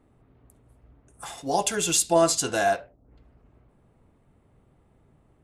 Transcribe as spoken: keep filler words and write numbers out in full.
Walter's response to that